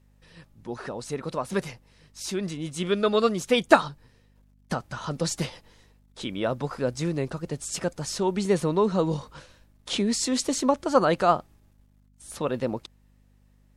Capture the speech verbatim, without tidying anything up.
僕が教えることは全て瞬時に自分のものにしていった。たった半年で君は僕がじゅうねんかけて培ったショービジネスのノウハウを吸収してしまったじゃないか。それでも